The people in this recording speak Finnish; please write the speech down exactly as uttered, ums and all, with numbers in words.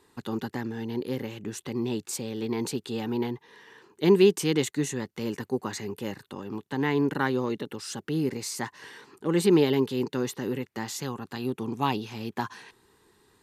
Atonta tämmöinen erehdysten neitseellinen sikiäminen. En viitsi edes kysyä teiltä, kuka sen kertoi, mutta näin rajoitetussa piirissä olisi mielenkiintoista yrittää seurata jutun vaiheita